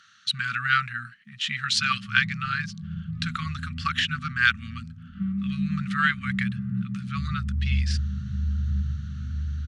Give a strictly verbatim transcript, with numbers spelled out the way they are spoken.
was mad around her, and she herself, agonized, took on the complexion of a madwoman, of a woman very wicked, of the villain of the piece.